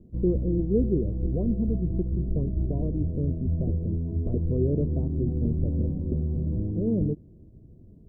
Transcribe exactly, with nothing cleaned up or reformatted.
So a rigorous one hundred sixty point quality assurance inspection by Toyota factory trained technicians. And